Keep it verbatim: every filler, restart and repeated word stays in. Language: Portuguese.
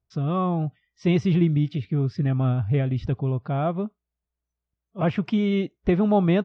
ação, sem esses limites que o cinema realista colocava. Eu acho que teve um momento